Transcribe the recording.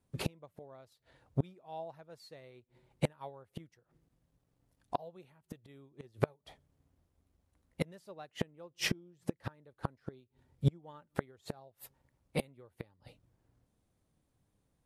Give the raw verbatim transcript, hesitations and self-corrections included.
who came before us, we all have a say in our future. All we have to do is vote. In this election, you'll choose the kind of country you want for yourself and your family.